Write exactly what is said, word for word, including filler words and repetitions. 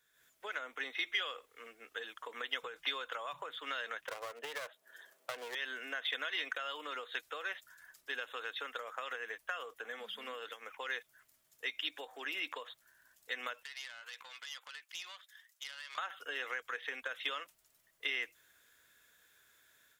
Bueno, en principio el convenio colectivo de trabajo es una de nuestras banderas a nivel nacional y en cada uno de los sectores de la Asociación Trabajadores del Estado. Tenemos uno de los mejores equipos jurídicos en materia de convenios colectivos y además eh, representación eh,